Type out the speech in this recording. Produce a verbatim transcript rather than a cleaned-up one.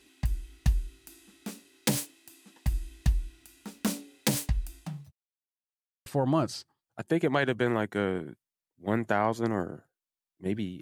Four months. I think it might have been like a one thousand or maybe